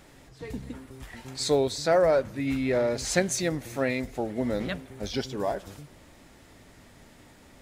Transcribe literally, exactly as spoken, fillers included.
So, Sarah, the uh, Sensium frame for women yep. has just arrived.